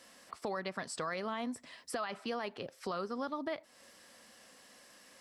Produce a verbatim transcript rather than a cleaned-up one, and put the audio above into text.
four different storylines. So I feel like it flows a little bit.